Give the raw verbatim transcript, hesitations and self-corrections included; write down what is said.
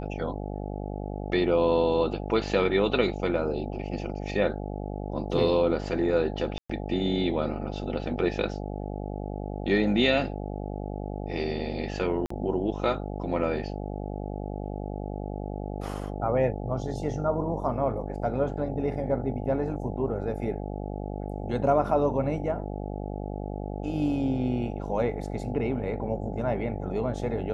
yo. Pero después se abrió otra que fue la de inteligencia artificial, con Sí. toda la salida de ChatGPT, bueno, las otras empresas. Y hoy en día, eh, esa burbuja, ¿cómo la ves? A ver, no sé si es una burbuja o no. Lo que está claro es que la inteligencia artificial es el futuro. Es decir, yo he trabajado con ella y, joder, es que es increíble, ¿eh? Cómo funciona de bien. Te lo digo en serio. Yo